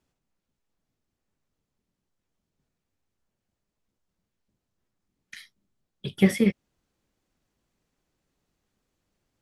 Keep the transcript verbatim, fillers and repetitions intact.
Es que así es.